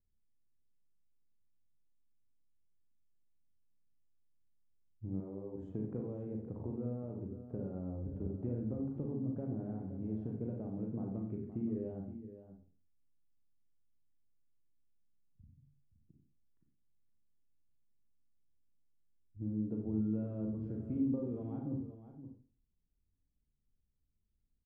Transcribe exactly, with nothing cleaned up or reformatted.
آه، والشركة بقى هي بتاخدها بت... بتوديها البنك تاخد مكانها، يعني هي الشركة لها تعاملات مع البنك كتير يعني. مم، ده والمشرفين بقى بيبقى معاك مش...